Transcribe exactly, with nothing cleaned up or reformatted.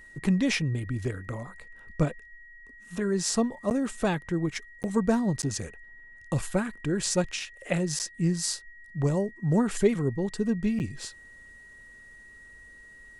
The condition may be there, Doc, but there is some other factor which overbalances it. A factor such as is, well, more favorable to the bees.